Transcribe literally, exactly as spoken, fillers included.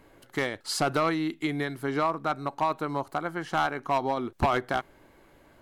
که صدای این انفجار در نقاط مختلف شهر کابل پایتخت